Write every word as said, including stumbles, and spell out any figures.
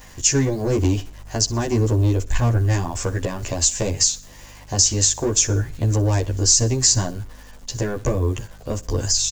The chill young lady has mighty little need of powder now for her downcast face, as he escorts her in the light of the setting sun to their abode of bliss.